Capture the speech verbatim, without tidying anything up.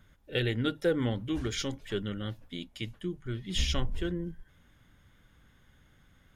Elle est notamment double championne olympique et double vice-championne.